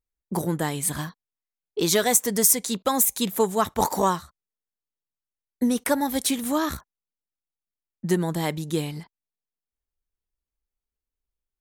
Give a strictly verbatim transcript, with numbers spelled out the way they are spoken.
gronda Ezra. « Et je reste de ceux qui pensent qu'il faut voir pour croire. »« Mais comment veux-tu le voir ?» demanda Abigail.